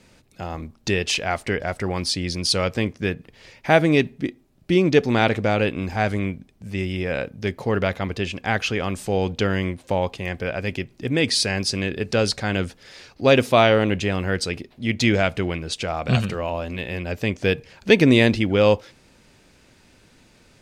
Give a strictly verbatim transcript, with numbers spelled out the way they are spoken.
um, ditch after after one season. So I think that having it be, being diplomatic about it and having the uh, the quarterback competition actually unfold during fall camp, I think it, it makes sense, and it, it does kind of light a fire under Jalen Hurts. Like, you do have to win this job mm-hmm. after all, and and I think that I think in the end he will.